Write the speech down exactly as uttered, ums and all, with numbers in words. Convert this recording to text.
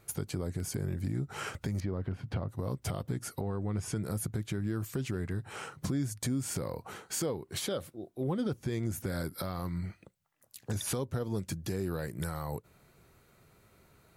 that you'd like us to interview, things you'd like us to talk about, topics, or want to send us a picture of your refrigerator, please do so. So, Chef, one of the things that um, is so prevalent today right now